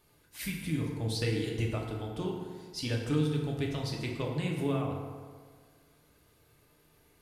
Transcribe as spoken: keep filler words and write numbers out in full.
futurs conseils départementaux, si la clause de compétence est écornée, voire